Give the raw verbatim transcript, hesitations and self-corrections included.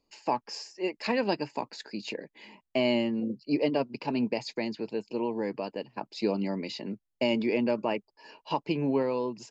fox, eh, kind of like a fox creature, and you end up becoming best friends with this little robot that helps you on your mission. And you end up like hopping worlds,